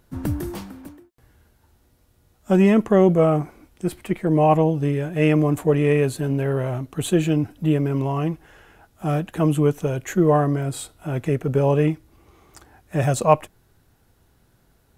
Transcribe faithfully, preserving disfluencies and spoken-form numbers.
Uh, the M probe, uh, this particular model, the uh, A M one forty A, is in their uh, precision D M M line. Uh, it comes with uh, true R M S uh, capability. It has opt